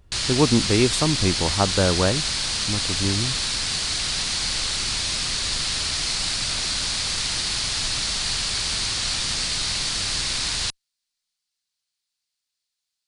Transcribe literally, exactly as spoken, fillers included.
It wouldn't be if some people had their way, muttered Newman.